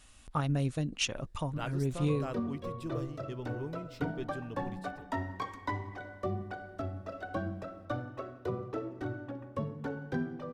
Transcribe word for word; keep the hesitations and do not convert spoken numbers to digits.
I may venture upon a review. তার ঐতিহ্যবাহী এবং রঙিন শিল্পের জন্য পরিচিত।